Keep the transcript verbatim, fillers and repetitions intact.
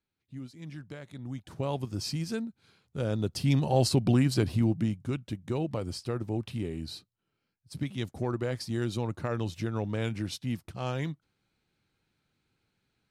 He was injured back in week twelve of the season, and the team also believes that he will be good to go by the start of O T As. Speaking of quarterbacks, the Arizona Cardinals general manager Steve Keim